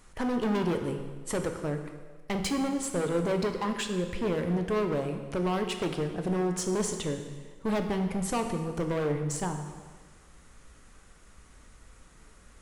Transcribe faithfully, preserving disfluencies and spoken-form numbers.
"Coming immediately," said the clerk, and two minutes later there did actually appear in the doorway the large figure of an old solicitor who had been consulting with the lawyer himself.